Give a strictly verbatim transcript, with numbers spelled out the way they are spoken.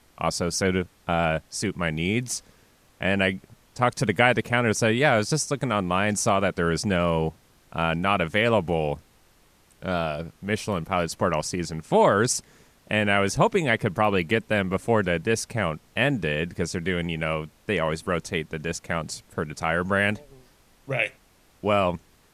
also so to uh, suit my needs. And I talked to the guy at the counter and said, yeah, I was just looking online, saw that there was no uh, not available uh, Michelin Pilot Sport All Season fours. And I was hoping I could probably get them before the discount ended, because they're doing, you know, they always rotate the discounts per the tire brand. Right. Well,